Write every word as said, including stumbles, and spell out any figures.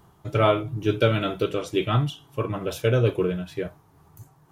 La central, juntament amb tots els lligands, formen l'esfera de coordinació.